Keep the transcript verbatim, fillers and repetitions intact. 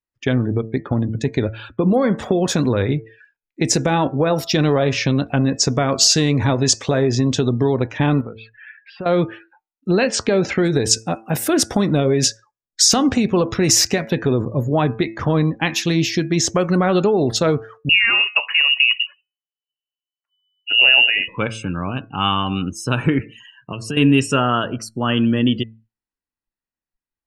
generally, but Bitcoin in particular. But more importantly, it's about wealth generation, and it's about seeing how this plays into the broader canvas. So let's go through this. Uh, my first point, though, is some people are pretty skeptical of, of why Bitcoin actually should be spoken about at all. So, question, right? Um, so I've seen this uh, explained many different